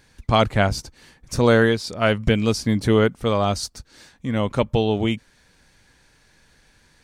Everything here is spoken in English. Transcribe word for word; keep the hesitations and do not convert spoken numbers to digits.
podcast. It's hilarious. I've been listening to it for the last, you know, couple of weeks.